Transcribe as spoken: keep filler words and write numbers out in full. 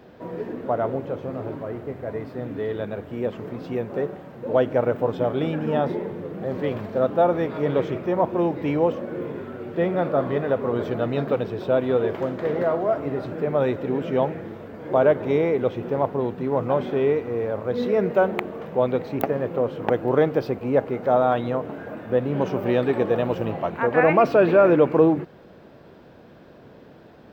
para muchas zonas del país que carecen de la energía suficiente, o hay que reforzar líneas, en fin, tratar de que en los sistemas productivos tengan también el aprovisionamiento necesario de fuentes de agua y de sistemas de distribución para que los sistemas productivos no se eh, resientan cuando existen estos recurrentes sequías que cada año venimos sufriendo y que tenemos un impacto. Pero más allá de lo productivo,